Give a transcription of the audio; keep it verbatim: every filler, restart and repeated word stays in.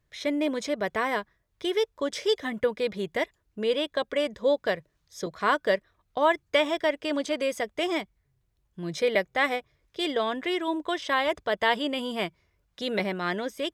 Reception ने मुझे बताया कि वे कुछ ही घंटों के भीतर मेरे कपड़े धोकर, सुखाकर और तह करके मुझे दे सकते हैं। मुझे लगता है कि लॉन्ड्री रूम को शायद पता ही नहीं है कि मेहमानों से